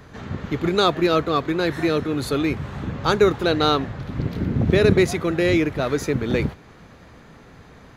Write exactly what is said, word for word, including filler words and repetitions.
இப்படின்னா அப்படி ஆகட்டும், அப்படின்னா இப்படி ஆகட்டும்னு சொல்லி ஆண்டவரத்தில் நாம் பேரம் பேசிக்கொண்டே இருக்க அவசியம் இல்லை.